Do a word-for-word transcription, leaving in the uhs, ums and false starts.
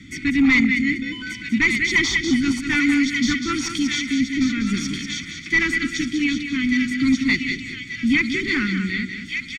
Eksperymenty bez przeszkód zostały do polskich szkół wprowadzone. Teraz oczekuję od Pani konkretów. Jakie realne